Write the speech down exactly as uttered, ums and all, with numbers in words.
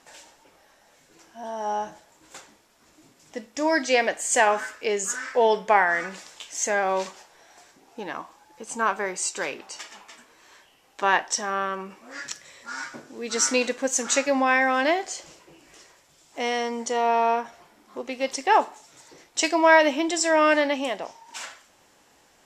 Uh, the door jamb itself is old barn, so, you know, it's not very straight. But um, we just need to put some chicken wire on it, and uh, we'll be good to go. Chicken wire, the hinges are on, and a handle.